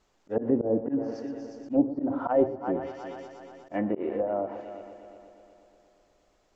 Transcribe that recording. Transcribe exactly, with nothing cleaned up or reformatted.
where the vehicles moves in high speed and uh,